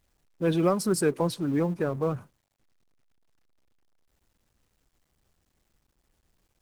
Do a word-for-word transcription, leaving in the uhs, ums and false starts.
Mais je lance le serpent sur le lion qui est en bas.